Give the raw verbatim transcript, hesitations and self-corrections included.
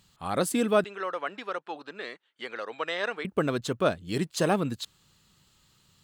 அரசியல்வாதிங்களோட வண்டி வரப்போகுதுன்னு எங்கள ரொம்ப நேரம் வெயிட் பண்ண வச்சப்ப எரிச்சலா வந்துச்சு.